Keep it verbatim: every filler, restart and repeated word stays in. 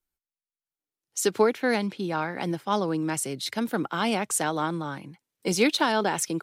Support for N P R and the following message come from I X L Online. Is your child asking